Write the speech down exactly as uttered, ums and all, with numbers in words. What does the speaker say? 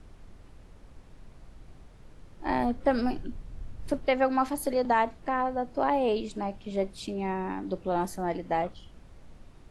É, também. Tu teve alguma facilidade por causa da tua ex, né? Que já tinha dupla nacionalidade.